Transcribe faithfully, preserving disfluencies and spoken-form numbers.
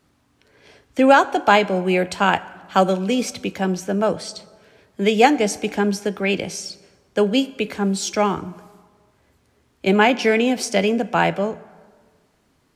Throughout the Bible, we are taught how the least becomes the most, and the youngest becomes the greatest, the weak becomes strong. In my journey of studying the Bible,